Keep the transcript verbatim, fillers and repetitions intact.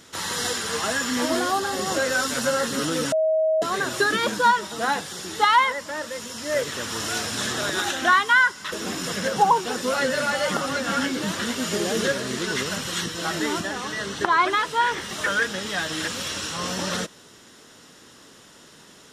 Suresh sir, sir Rana Rana sir नहीं आ रही है।